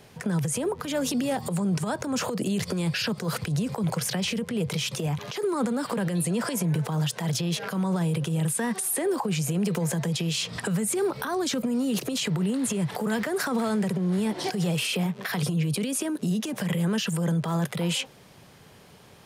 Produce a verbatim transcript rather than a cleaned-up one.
Кнавызем кыжалхибе вон два тамышход иртне шыплых пиги конкурсра ширеплетриште. Чын малданах кураганзыне хызембе палаштарджеш. Камала ирге ярса сцена хожиземде болзадажеш. Візем алы жопныне илтмеші буленде кураган хаваландардыне туяще. Халген жөдюрезем иге пірремыш вырын палартрыш.